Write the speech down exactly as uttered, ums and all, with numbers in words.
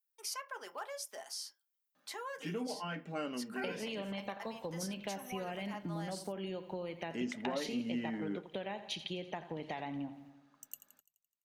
Separately, what is this? Two of these. Do you know what I plan on doing? Herri honetako komunikazioaren monopoliokoetatik hasi eta produktora txikietakoetaraino.